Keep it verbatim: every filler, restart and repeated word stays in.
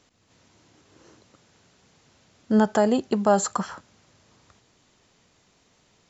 натали и басков